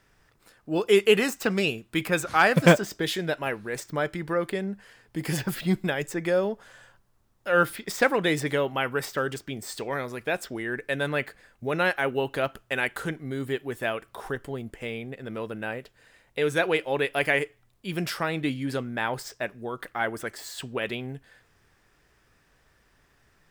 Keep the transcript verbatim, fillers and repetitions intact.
Well, it, it is to me, because I have the suspicion that my wrist might be broken, because a few nights ago, or a few, several days ago, my wrist started just being sore, and I was like, that's weird. And then, like, one night I woke up, and I couldn't move it without crippling pain in the middle of the night. It was that way all day. Like, I, even trying to use a mouse at work, I was, like, sweating.